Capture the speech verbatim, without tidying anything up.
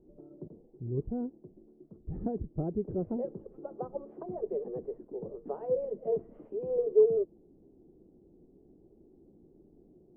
Lothar? Der alte Partykracher? Ja, warum feiern wir in einer Disco? Weil es vielen jungen